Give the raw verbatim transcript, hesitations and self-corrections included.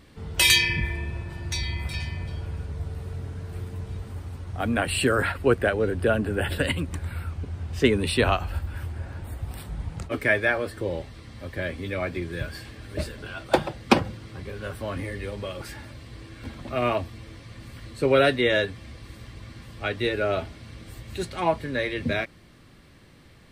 I'm not sure what that would have done to that thing, seeing the shop. Okay, that was cool. Okay, you know I do this. Let me set that up. I got enough on here to do them both. Uh, so what I did, I did uh, just alternated back.